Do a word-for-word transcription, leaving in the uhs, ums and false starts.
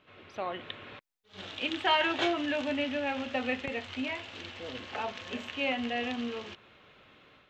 Salt. इन सारों को हम लोगों ने जो है वो तवे पे रख दिया। अब इसके अंदर हम लोग